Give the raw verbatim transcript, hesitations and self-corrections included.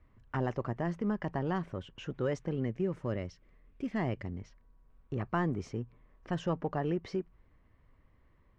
Αλλά το κατάστημα κατά λάθος σου το έστελνε δύο φορές. Τι θα έκανες? Η απάντηση θα σου αποκαλύψει